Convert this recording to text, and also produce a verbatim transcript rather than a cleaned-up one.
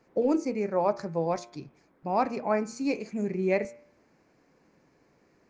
Ons het die raad gewaarsku, maar die A N C ignoreer